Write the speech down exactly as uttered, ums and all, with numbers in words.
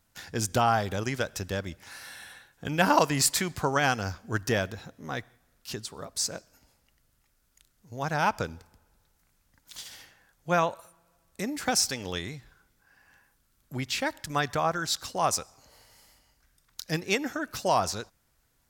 has died. I leave that to Debbie. And now these two piranha were dead. My kids were upset. What happened? Well, interestingly, we checked my daughter's closet. And in her closet